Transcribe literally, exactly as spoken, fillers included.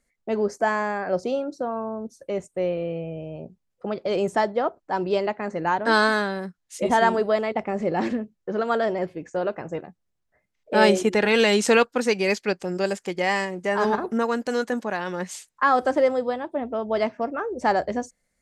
Me gusta Los Simpsons, este, como eh, Inside Job, también la cancelaron. Ah, sí, Esa era muy sí. buena y la cancelaron. Eso es lo malo de Netflix, todo lo cancelan. Ay, Eh, sí, terrible. Y solo por seguir explotando las que ya, ya no, ajá. no aguantan una temporada más. Ah, otra serie muy buena, por ejemplo, BoJack Horseman. O sea, la- esas